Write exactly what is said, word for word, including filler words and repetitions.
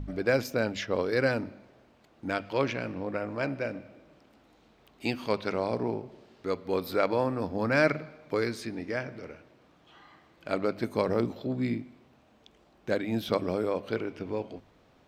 به دستن، شاعرن، نقاشن، هنرمندن. این خاطره ها رو با زبان و هنر بایستی نگه دارن. البته کارهای خوبی در این سالهای آخر اتفاق